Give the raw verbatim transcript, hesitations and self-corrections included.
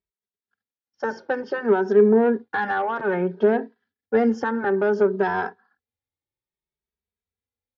Suspension was removed an hour later when some members of the